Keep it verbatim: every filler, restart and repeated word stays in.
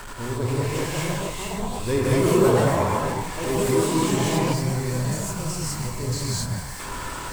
They